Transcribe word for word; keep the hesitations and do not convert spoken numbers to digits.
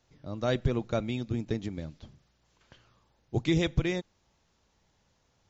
andai pelo caminho do entendimento. O que repreende